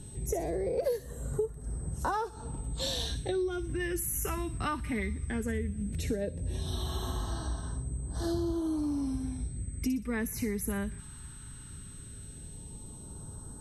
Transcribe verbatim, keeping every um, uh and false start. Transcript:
Terry. Oh, I love this so. Okay, as I trip. Deep breaths, Tirsa.